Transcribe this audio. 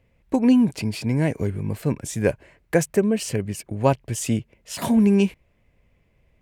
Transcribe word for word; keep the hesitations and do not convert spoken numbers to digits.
ꯄꯨꯛꯅꯤꯡ ꯆꯤꯡꯁꯤꯟꯅꯤꯡꯉꯥꯏ ꯑꯣꯏꯕ ꯃꯐꯝ ꯑꯁꯤꯗ ꯀꯁꯇꯃꯔ ꯁꯔꯚꯤꯁ ꯋꯥꯠꯄꯁꯤ ꯁꯥꯎꯅꯤꯡꯉꯤ꯫